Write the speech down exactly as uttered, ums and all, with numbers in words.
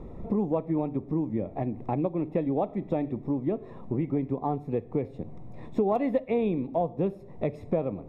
prove what we want to prove here. And I'm not going to tell you what we're trying to prove here. We're going to answer that question. So what is the aim of this experiment?